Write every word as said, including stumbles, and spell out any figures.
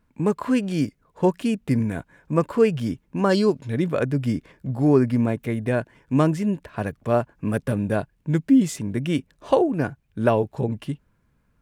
ꯃꯈꯣꯏꯒꯤ ꯍꯣꯀꯤ ꯇꯤꯝꯅ ꯃꯈꯣꯏꯒꯤ ꯃꯥꯌꯣꯛꯅꯔꯤꯕ ꯑꯗꯨꯒꯤ ꯒꯣꯜꯒꯤ ꯃꯥꯏꯀꯩꯗ ꯃꯥꯡꯖꯤꯟ ꯊꯥꯔꯛꯄ ꯃꯇꯝꯗ ꯅꯨꯄꯤꯁꯤꯡꯗꯒꯤ ꯍꯧꯅ ꯂꯥꯎ ꯈꯣꯡꯈꯤ ꯫